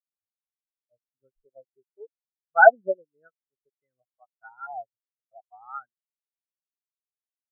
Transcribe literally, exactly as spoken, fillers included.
Você vai ter todos, vários elementos que você tem na sua casa, no seu trabalho,